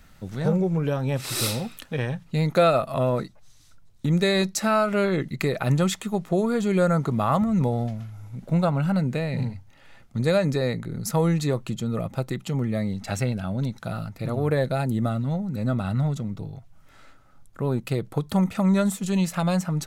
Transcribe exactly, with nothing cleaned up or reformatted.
거고요. 공급 물량의 부족. 예. 그러니까 어, 임대차를 이렇게 안정시키고 보호해 주려는 그 마음은 뭐 공감을 하는데 음. 문제가 이제 그 서울 지역 기준으로 아파트 입주 물량이 자세히 나오니까 대략 음. 올해가 한 이만 호, 내년 만 호 정도로 이렇게 보통 평년 수준이 사만 삼천